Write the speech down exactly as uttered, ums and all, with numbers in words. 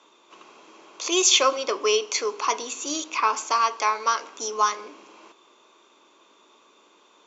Please show me the way to Pardesi Khalsa Dharmak Diwan.